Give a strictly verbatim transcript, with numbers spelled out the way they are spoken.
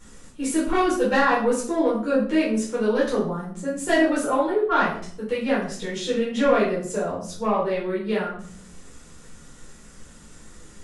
He supposed the bag was full of good things for the little ones, and said it was only right that the youngsters should enjoy themselves while they were young.